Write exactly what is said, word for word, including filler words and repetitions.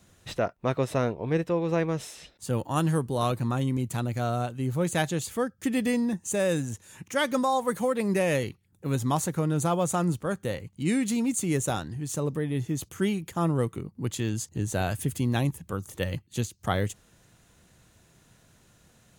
した。Mako-san, おめでとうございます。So on her blog, Mayumi Tanaka, the voice actress for Kuririn, says, Dragon Ball Recording Day! It was Masako Nozawa-san's birthday. Yuji Mitsuya-san, who celebrated his pre-Kanroku, which is his uh, fifty-ninth birthday, just prior to